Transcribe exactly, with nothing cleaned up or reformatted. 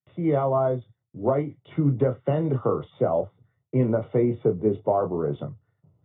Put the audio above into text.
T Allies' right to defend herself in the face of this barbarism.